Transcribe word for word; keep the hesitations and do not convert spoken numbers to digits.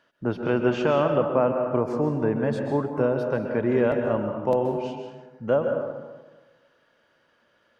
Després d'això, la part profunda i més curta es tancaria amb pous de